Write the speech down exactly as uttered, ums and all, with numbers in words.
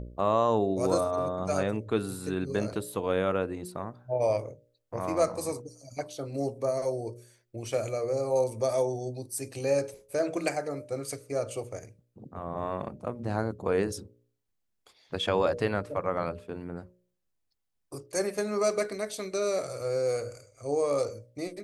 اه، وبعدين الظابط بتاعته وهينقذ وكده البنت بقى. الصغيرة دي، صح؟ اه، ففي بقى اه. قصص بقى اكشن مود بقى و... وشقلباز بقى وموتوسيكلات، فاهم؟ كل حاجة انت نفسك فيها هتشوفها يعني. اه، طب دي حاجة كويسة. انت شوقتني اتفرج على الفيلم ده. والتاني فيلم بقى باك ان اكشن ده، آه هو اتنين